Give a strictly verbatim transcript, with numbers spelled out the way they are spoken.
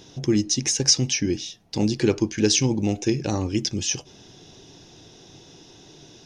politique s'accentuait, tandis que la population augmentait à un rythme surprenant.